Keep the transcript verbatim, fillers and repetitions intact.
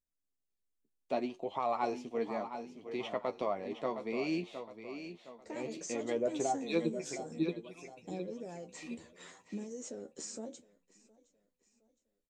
estaria encurralado, assim, por exemplo, não tem escapatória. Aí talvez, talvez, Cara, é, só é de melhor tirar a pensar vida do que nisso, a vida do que a vida. é verdade. Mas assim, ó, só de